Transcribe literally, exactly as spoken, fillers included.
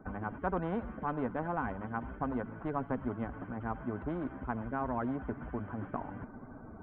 นะครับเจ้าตัวนี้ความละเอียดได้เท่าไหร่นะครับความละเอียดที่เขาเซตอยู่เนี่ยนะครับอยู่ที่หนึ่งพันเก้าร้อยยี่สิบคูณหนึ่งพันสองร้อย